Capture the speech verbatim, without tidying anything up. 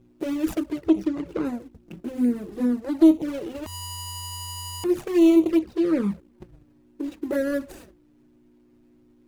Tem esse aplicativo aqui, ó, do Google Play. Você entra aqui, ó, Xbox.